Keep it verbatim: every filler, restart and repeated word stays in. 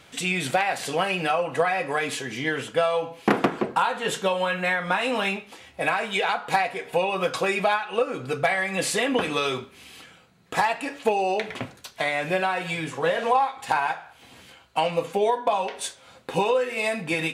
To use Vaseline, the old drag racers years ago, I just go in there mainly and I, I pack it full of the Clevite lube, the bearing assembly lube. Pack it full, and then I use red Loctite on the four bolts, pull it in, get it